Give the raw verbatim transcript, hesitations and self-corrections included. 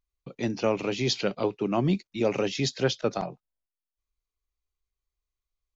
entre el registre autonòmic i el registre estatal.